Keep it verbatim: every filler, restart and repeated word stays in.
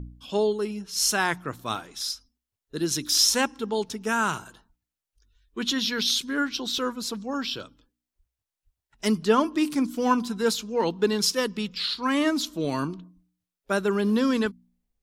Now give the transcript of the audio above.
holy sacrifice that is acceptable to God, which is your spiritual service of worship. And don't be conformed to this world, but instead be transformed by the renewing of